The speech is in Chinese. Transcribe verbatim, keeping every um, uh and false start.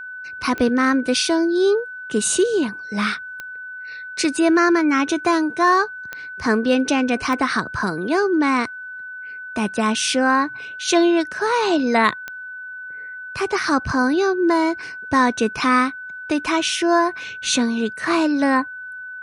他被妈妈的声音给吸引了。只见妈妈拿着蛋糕，旁边站着他的好朋友们，大家说生日快乐。他的好朋友们抱着他，对他说生日快乐。